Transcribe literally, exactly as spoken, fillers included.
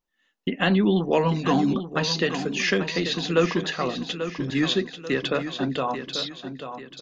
The annual Wollongong by Stedford showcases local talent in music, theatre and dance.